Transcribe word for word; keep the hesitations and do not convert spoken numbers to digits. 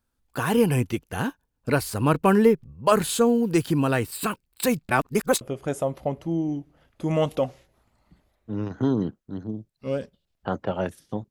कार्यनैतिकता र समर्पणले वर्षौँदेखि मलाई साँच्चै ताप दिएको छ। À peu près, ça me prend tout, tout mon temps. Mhm, mhm. Ouais. Intéressant.